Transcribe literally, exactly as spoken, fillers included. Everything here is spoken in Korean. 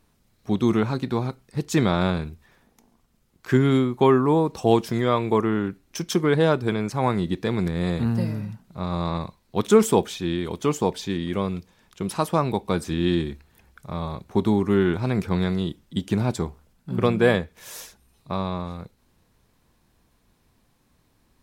보도를 하기도 하, 했지만 그걸로 더 중요한 거를 추측을 해야 되는 상황이기 때문에 음. 네. 어, 어쩔 수 없이 어쩔 수 없이 이런 좀 사소한 것까지 어, 보도를 하는 경향이 있긴 하죠. 음. 그런데 어,